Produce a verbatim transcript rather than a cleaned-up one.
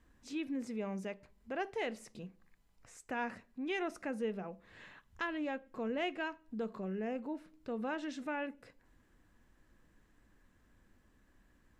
Dziwny związek, braterski. Stach nie rozkazywał, ale jak kolega do kolegów, towarzysz walk,